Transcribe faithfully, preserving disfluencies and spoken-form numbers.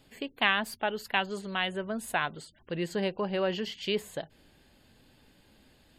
eficaz para os casos mais avançados, por isso recorreu à justiça.